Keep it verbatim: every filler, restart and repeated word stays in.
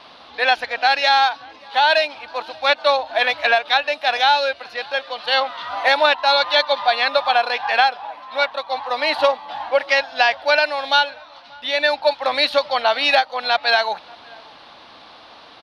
de la secretaria Karen y por supuesto el, el alcalde encargado y el presidente del consejo, hemos estado aquí acompañando para reiterar nuestro compromiso, porque la escuela normal tiene un compromiso con la vida, con la pedagogía.